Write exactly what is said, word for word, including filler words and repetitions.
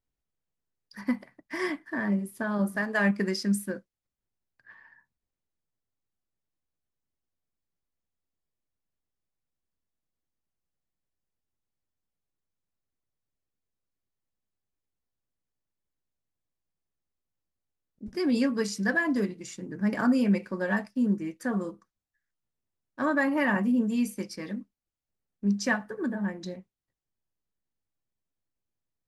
Ay, sağ ol. Sen de arkadaşımsın. Değil mi? Yılbaşında ben de öyle düşündüm. Hani ana yemek olarak hindi, tavuk. Ama ben herhalde hindiyi seçerim. Hiç yaptın mı daha önce?